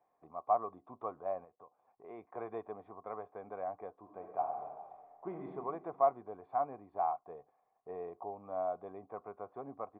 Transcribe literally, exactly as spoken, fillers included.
ma parlo di tutto il Veneto e credetemi si potrebbe estendere anche a tutta Italia. Quindi se volete farvi delle sane risate eh, con uh, delle interpretazioni particolari